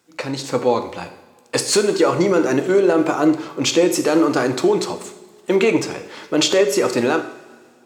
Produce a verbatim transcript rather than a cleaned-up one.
kann nicht verborgen bleiben. Es zündet ja auch niemand eine Öllampe an und stellt sie dann unter einen Tontopf. Im Gegenteil, man stellt sie auf den Lampen